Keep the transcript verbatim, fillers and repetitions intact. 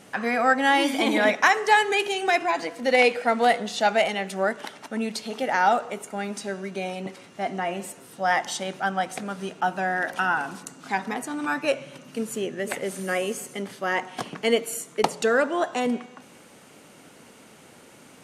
I'm very organized, and you're like, I'm done making my project for the day, crumble it and shove it in a drawer. When you take it out, it's going to regain that nice flat shape, unlike some of the other um, craft mats on the market. You can see this yes. is nice and flat, and it's it's durable, and